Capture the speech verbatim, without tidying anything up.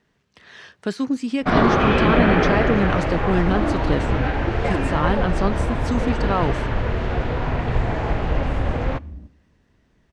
Versuchen Sie hier keine spontanen Entscheidungen aus der hohlen Hand zu treffen. Sie zahlen ansonsten zu viel drauf.